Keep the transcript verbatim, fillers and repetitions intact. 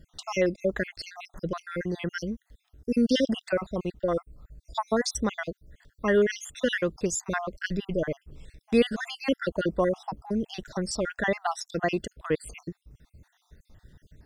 Tiger characterized निर्माण India গীতৰ সমিতৰ সহজ স্মাৰক আৰু ৰাষ্ট্ৰীয় আৰক্ষী স্মাৰক আদিৰ দৰে দীৰ্ঘদিনীয়া প্ৰকল্পৰ সপোন এইখন চৰকাৰে বাস্তৱায়িত কৰিছিল।